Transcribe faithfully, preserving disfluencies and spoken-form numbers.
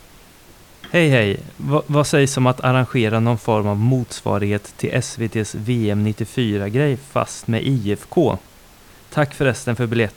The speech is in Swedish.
Hej hej, v- vad sägs om att arrangera någon form av motsvarighet till S V T:s V M nittiofyra-grej fast med I F K? Tack förresten för biljett.